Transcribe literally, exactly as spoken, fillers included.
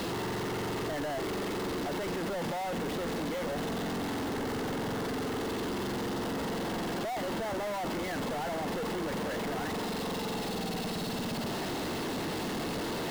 And uh, I think this little bar for shits and giggles. But it's got low R P M, so I don't want to put too much pressure on it.